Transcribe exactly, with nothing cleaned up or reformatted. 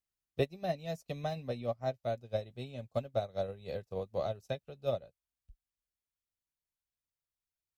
بدین معنی است که من و یا هر فرد غریبه‌ای امکان برقراری ارتباط با عروسک را دارد.